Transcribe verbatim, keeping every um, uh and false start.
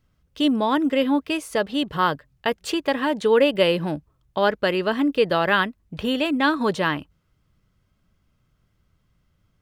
कि मौन गृहों के सभी भाग अच्छी तरह जोड़े गए हों और परिवहन के दौरान ढीले न हो जाएँ।